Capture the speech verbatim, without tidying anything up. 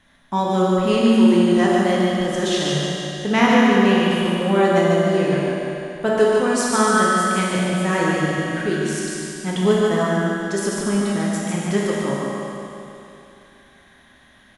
Although painfully indefinite in position, the matter remained for more than a year, but the correspondence and anxiety increased, and with them disappointment and difficulty.